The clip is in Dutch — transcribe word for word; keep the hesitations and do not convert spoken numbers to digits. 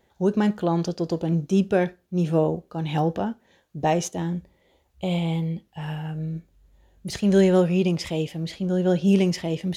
Hoe ik mijn klanten tot op een dieper niveau kan helpen, bijstaan. En um, misschien wil je wel readings geven, misschien wil je wel healings geven.